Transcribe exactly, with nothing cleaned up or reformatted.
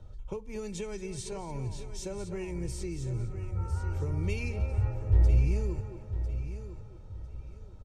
Hope you enjoy these songs celebrating the season. From me to you.